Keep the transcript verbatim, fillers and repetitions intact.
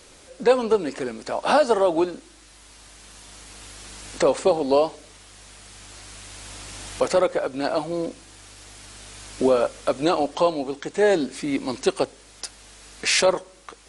ده من ضمن الكلام بتاعه. هذا الرجل توفاه الله وترك أبناءه، وأبناءه قاموا بالقتال في منطقة الشرق